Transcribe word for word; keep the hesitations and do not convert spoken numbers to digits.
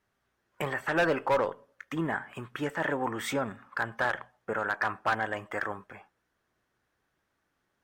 En la sala del coro, Tina empieza Revolución cantar, pero la campana la interrumpe.